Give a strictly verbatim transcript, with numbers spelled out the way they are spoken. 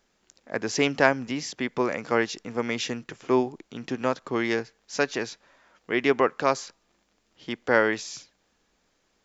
At the same time, these people encourage information to flow into North Korea, such as radio broadcasts, he parries.